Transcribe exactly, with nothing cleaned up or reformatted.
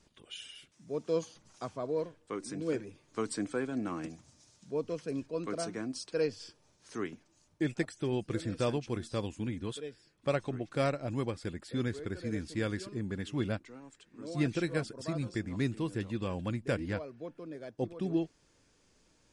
Votos a favor, Votes in nueve. Votes in favor, nine. Votos en contra, Votes against, tres. Three. El texto presentado por Estados Unidos para convocar a nuevas elecciones presidenciales en Venezuela y entregas sin impedimentos de ayuda humanitaria obtuvo